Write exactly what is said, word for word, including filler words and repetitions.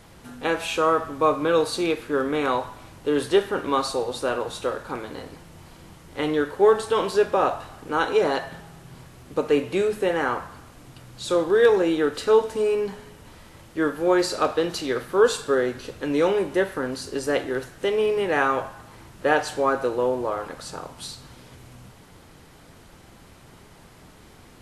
F sharp, above middle C if you're a male, there's different muscles that'll start coming in. And your chords don't zip up, not yet, but they do thin out. So really you're tilting your voice up into your first bridge, and the only difference is that you're thinning it out. That's why the low larynx helps.